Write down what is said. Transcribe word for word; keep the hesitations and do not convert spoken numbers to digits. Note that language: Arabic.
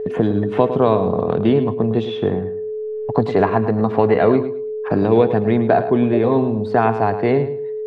في الفترة دي ما كنتش ما كنتش إلى حد ما فاضي قوي، فاللي هو تمرين بقى كل يوم ساعة ساعتين.